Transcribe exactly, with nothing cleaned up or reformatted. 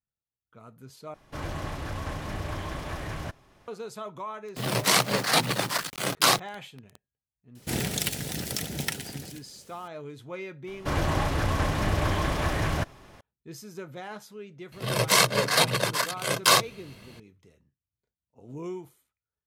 God the Son shows us how God is compassionate. And this is his style, his way of being. This is a vastly different kind of God the pagans believed in. Aloof,